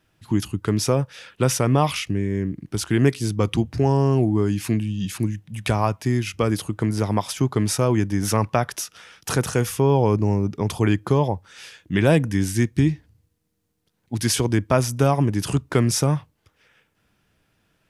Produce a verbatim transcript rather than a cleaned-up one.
ou les trucs comme ça. Là, ça marche, mais parce que les mecs, ils se battent au poing, ou euh, ils font, du, ils font du, du karaté, je sais pas, des trucs comme des arts martiaux, comme ça, où il y a des impacts très très forts dans, entre les corps. Mais là, avec des épées, où t'es sur des passes d'armes et des trucs comme ça,